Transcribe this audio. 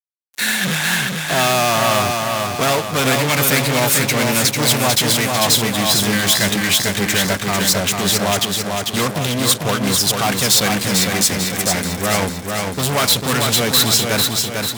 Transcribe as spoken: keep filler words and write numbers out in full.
Uh, well, but I do want to thank you all for joining us. Blizzard Watch is made possible due to the generous contributions to patreon dot com slash Blizzard Watch. Your continued support means this podcast site can be thrive and grow. Blizzard Watch supporters enjoy exclusive benefits.